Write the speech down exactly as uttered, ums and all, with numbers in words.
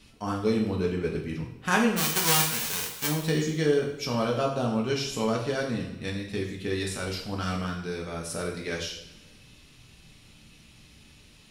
آهنگای مدلی بده بیرون. همین اون طیفی که شماره قبل در موردش صحبت کردیم، یعنی طیفی که یه سرش هنرمنده و سر دیگه‌اش